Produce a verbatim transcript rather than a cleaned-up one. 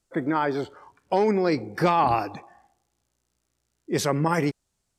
recognizes only God is a mighty